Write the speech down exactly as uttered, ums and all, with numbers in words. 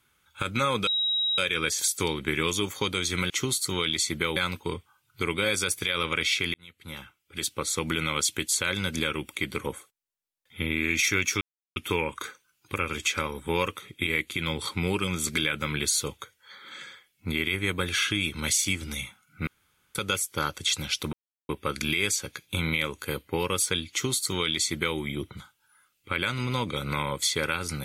Одна ударилась в ствол березы у входа в землю, чувствовали себя улянку, другая застряла в расщелине пня, приспособленного специально для рубки дров. «Еще чуток», — прорычал ворк и окинул хмурым взглядом лесок. Деревья большие, массивные, но это достаточно, чтобы подлесок и мелкая поросль чувствовали себя уютно. Полян много, но все разные.